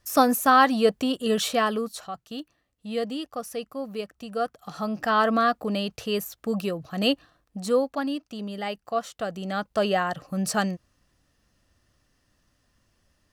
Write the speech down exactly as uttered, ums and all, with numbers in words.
संसार यति ईर्ष्यालु छ कि यदि कसैको व्यक्तिगत अहङ्कारमा कुनै ठेस पुग्यो भने जो पनि तिमीलाई कष्ट दिन तयार हुन्छन्।